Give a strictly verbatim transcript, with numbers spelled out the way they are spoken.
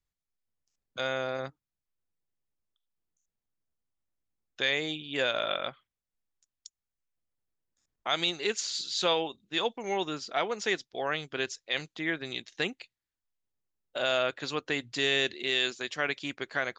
Uh, they uh I mean it's so the open world is I wouldn't say it's boring, but it's emptier than you'd think. Uh, because what they did is they try to keep it kind of